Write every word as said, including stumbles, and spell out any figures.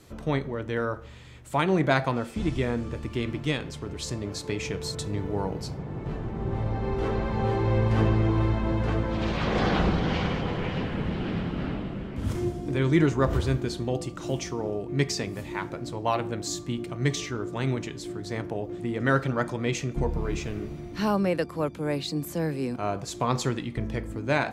The point where they're finally back on their feet again, that the game begins, where they're sending spaceships to new worlds. Their leaders represent this multicultural mixing that happens. So a lot of them speak a mixture of languages. For example, the American Reclamation Corporation. How may the corporation serve you? Uh, the sponsor that you can pick for that